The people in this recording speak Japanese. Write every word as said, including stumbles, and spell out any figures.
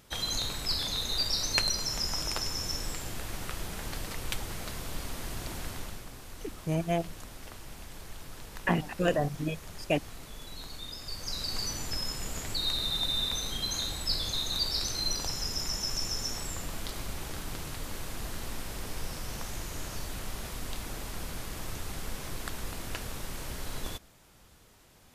ね。あ、そうだね。確かに。